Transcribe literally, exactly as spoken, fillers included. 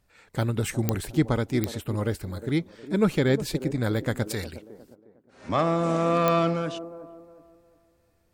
κάνοντας χιουμοριστική παρατήρηση στον Ορέστη Μακρύ, ενώ χαιρέτησε και την Αλέκα Κατσέλη. Μάνα